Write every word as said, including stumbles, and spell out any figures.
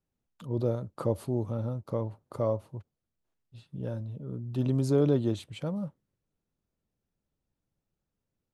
O da kafu, hı hı, kaf, kafu. Yani dilimize öyle geçmiş ama